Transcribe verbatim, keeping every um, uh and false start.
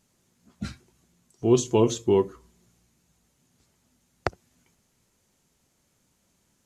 Wo ist Wolfsburg?